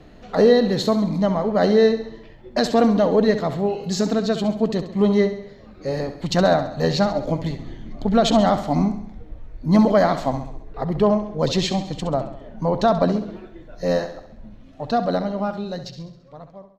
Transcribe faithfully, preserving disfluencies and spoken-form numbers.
aye les sommes dinama ou aye espoir m'da odi ka fo décentralisation côté clonier kuchala les gens ont compris population ya femme nyemo ya femme abidon wa gestion question là mais au tabali euh au tabali nga yo la jigi par rapport